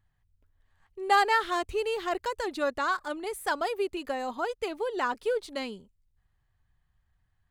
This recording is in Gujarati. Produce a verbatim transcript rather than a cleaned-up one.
નાના હાથીની હરકતો જોતાં અમને સમય વીતી ગયો હોય તેવું લાગ્યું જ નહીં.